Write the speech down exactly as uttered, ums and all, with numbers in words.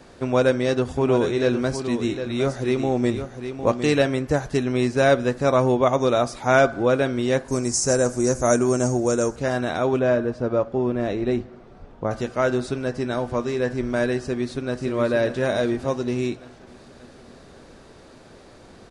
ولم يدخلوا إلى المسجد ليحرموا منه. وقيل من تحت الميزاب ذكره بعض الأصحاب ولم يكن السلف يفعلونه ولو كان أولى لسبقونا إليه. واعتقاد سنة أو فضيلة ما ليس بسنة ولا جاء بفضله